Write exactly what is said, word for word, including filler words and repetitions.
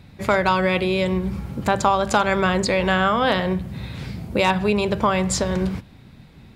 for it already, and that's all that's on our minds right now. And yeah, we need the points. And